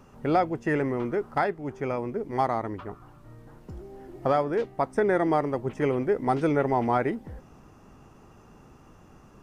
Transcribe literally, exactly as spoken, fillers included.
எல்லா குச்சிகளுமே வந்து காய்ப்பு குச்சிகளாக வந்து மாற ஆரம்பிக்கும். அதாவது பச்சை நிறமாக இருந்த குச்சிகள் வந்து மஞ்சள் நிறமாக மாறி